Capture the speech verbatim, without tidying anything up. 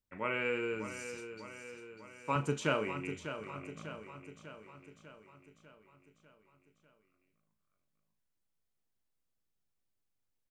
And what is, what is, what is, what is Fonticelli? Fonticelli. Fonticelli. Fonticelli. Fonticelli. Fonticelli.